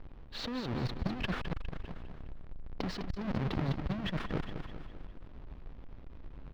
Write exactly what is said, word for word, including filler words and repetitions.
Soul is beautiful. Disappointment is beautiful.